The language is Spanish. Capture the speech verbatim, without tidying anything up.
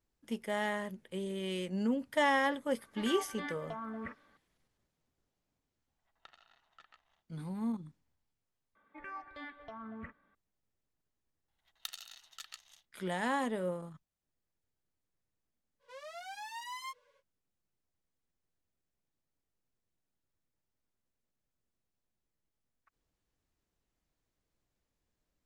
Prácticas, eh, nunca algo explícito. No, claro.